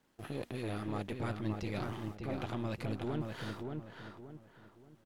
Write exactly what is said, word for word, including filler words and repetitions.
ama departmentiga dhaqamada kala duwan